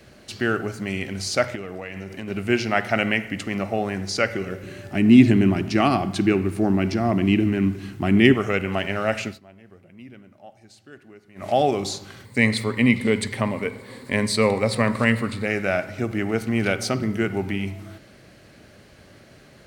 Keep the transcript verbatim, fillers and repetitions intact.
Spirit with me in a secular way, in the, in the division I kind of make between the holy and the secular. I need him in my job to be able to perform my job. I need him in my neighborhood, in my interactions with my neighborhood. I need him in all, his Spirit with me in all those things for any good to come of it. And so that's why I'm praying for today, that he'll be with me, that something good will be